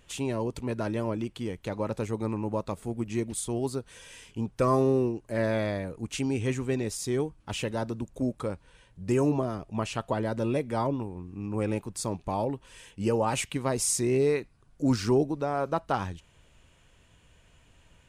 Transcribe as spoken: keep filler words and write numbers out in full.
tinha outro medalhão ali que, que agora tá jogando no Botafogo, o Diego Souza. Então, é, o time rejuvenesceu. A chegada do Cuca deu uma, uma chacoalhada legal no, no elenco de São Paulo. E eu acho que vai ser o jogo da, da tarde.